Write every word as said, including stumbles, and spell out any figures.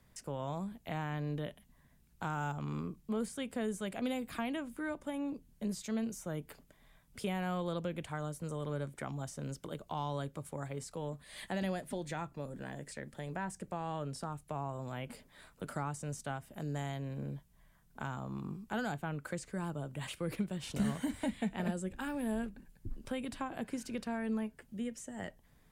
school, and um, mostly because, like, I mean, I kind of grew up playing instruments, like piano, a little bit of guitar lessons, a little bit of drum lessons, but like all like before high school. And then I went full jock mode, and I like started playing basketball and softball and like lacrosse and stuff. And then um, I don't know, I found Chris Carrabba of Dashboard Confessional, and I was like, I'm gonna play guitar, acoustic guitar, and like be upset.